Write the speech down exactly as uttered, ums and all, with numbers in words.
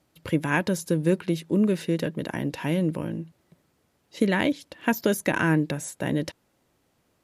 Privateste wirklich ungefiltert mit allen teilen wollen. Vielleicht hast du es geahnt, dass deine